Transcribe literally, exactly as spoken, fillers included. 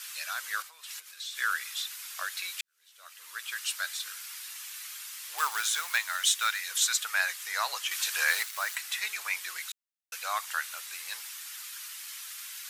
and I'm your host for this series. Our teacher is Doctor Richard Spencer. We're resuming our study of systematic theology today by continuing to examine the doctrine of the in